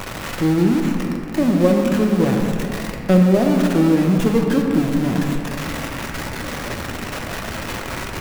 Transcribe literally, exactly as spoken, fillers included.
Three, and one to the left, and one flew into the cuckoo's nest.